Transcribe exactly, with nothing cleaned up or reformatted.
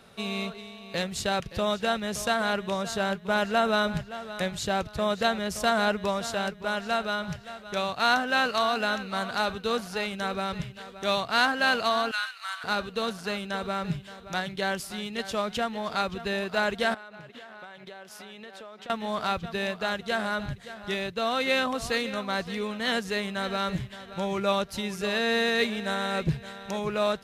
امشب تا دم سحر باشد بر لبم، امشب تا دم سحر باشد بر لبم. یا اهل العالم من عبدالزینبم، یا اهل العالم من عبدالزینبم. من گر سینه چاکم و عبد درگهم، من گر سینه چاکم و عبد درگهم. گدای حسین و مدیون زینبم. مولاتی زینب، مولاتی